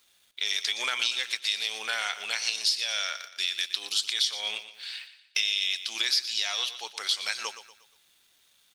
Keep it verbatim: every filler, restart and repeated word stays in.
Eh, tengo una amiga que tiene una, una agencia de, de tours que son eh, tours guiados por personas locales.